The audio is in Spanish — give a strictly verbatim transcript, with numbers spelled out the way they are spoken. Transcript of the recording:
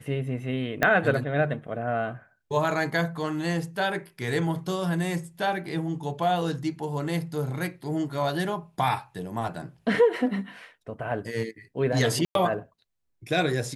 Sí, sí, sí. Nada, desde la primera temporada. Vos arrancás con Ned Stark, queremos todos a Ned Stark, es un copado, el tipo es honesto, es recto, es un caballero, ¡pa! Te lo matan. Total. Eh, Uy, y dale, sí, así va, total. claro, y así